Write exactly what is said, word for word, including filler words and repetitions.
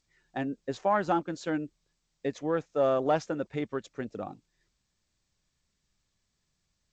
And as far as I'm concerned, it's worth uh, less than the paper it's printed on.